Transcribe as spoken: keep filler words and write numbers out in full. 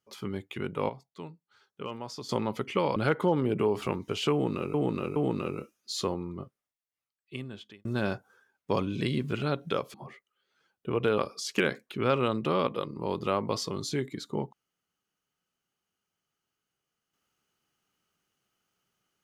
för mycket vid datorn. Det var en massa sådana förklaringar. Det här kom ju då från personer, personer som innerst inne var livrädda för. Det var deras skräck, värre än döden, var att drabbas av en psykisk åkomma.